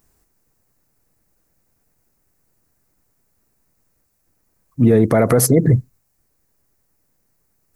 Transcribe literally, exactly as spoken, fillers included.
E aí, para pra sempre?